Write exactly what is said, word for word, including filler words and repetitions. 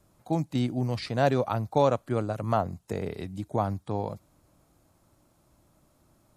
Conti uno scenario ancora più allarmante di quanto